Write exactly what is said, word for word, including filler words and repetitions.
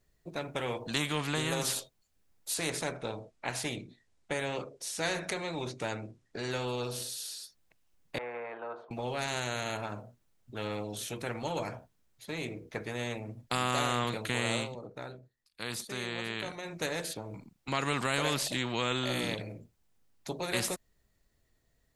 Tan, pero League of Legends. los, sí, exacto, así. Pero, ¿sabes qué me gustan? Los, eh, los MOBA, los shooter MOBA, sí, que tienen un Ah, tanque, un ok. curador, tal. Sí, Este, básicamente eso. Marvel Por Rivals ejemplo, igual. eh, tú podrías es,